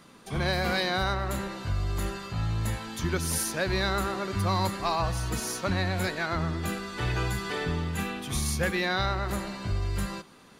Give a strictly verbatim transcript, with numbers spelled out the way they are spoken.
Ce n'est rien, tu le sais bien, le temps passe, ce n'est rien. Tu sais bien